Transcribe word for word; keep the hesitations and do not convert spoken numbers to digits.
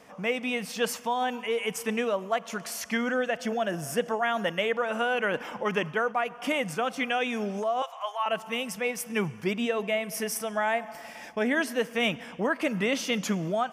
Maybe it's just fun. It's the new electric scooter that you want to zip around the neighborhood, or, or the dirt bike. Kids, don't you know you love a lot of things? Maybe it's the new video game system, right? Well, here's the thing. We're conditioned to want